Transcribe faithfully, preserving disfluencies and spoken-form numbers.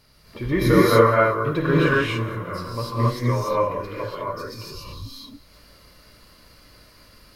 To do so, so however, integration must be installed as operating systems.